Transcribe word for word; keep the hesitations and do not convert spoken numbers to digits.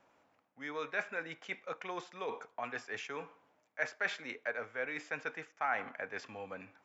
We will definitely keep a close look on this issue, especially at a very sensitive time at this moment.